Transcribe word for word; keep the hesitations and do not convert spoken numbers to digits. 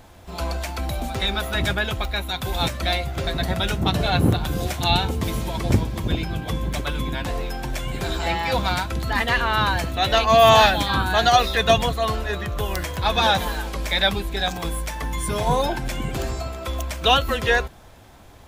Kay mas nagkabalo pa ka sa ako ah, kay nagkabalo pa ka sa ako ah, mismo ako magpabalingon wag ko kabalo ginana niyo. Thank you ha. Sana all. Sana all. Sana all kay Damos ang editor. Aba, kay Damos kay Damos. So, don't forget